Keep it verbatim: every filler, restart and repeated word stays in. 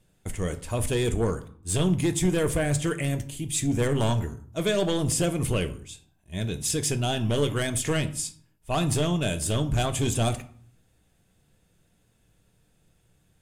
After a tough day at work, Zone gets you there faster and keeps you there longer. Available in seven flavors and in six and nine milligram strengths. Find Zone at zone pouches dot com.